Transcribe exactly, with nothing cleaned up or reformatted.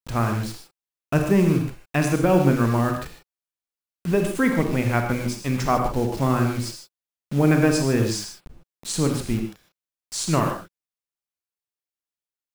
times, a thing, as the bellman remarked, that frequently happens in tropical climes, when a vessel is, so to speak, snarked.